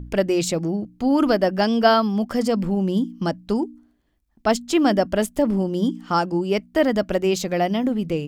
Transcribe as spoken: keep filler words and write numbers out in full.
ಪ್ರದೇಶವು ಪೂರ್ವದ ಗಂಗಾ ಮುಖಜಭೂಮಿ ಮತ್ತು ಪಶ್ಚಿಮದ ಪ್ರಸ್ಥಭೂಮಿ ಹಾಗೂ ಎತ್ತರದ ಪ್ರದೇಶಗಳ ನಡುವಿದೆ.